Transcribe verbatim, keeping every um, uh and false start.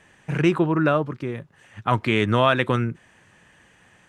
rico por un lado porque, aunque no hable con